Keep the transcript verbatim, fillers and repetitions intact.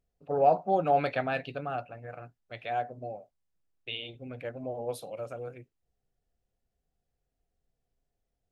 Guapo, no, me queda más cerquita Mazatlán, guerra. Me queda como, sí, me queda como dos horas, algo así.